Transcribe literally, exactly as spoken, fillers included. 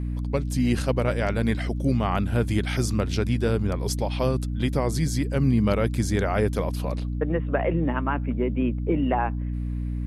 أقبلت خبر إعلان الحكومة عن هذه الحزمة الجديدة من الإصلاحات لتعزيز أمن مراكز رعاية الأطفال. بالنسبة لنا ما في جديد إلا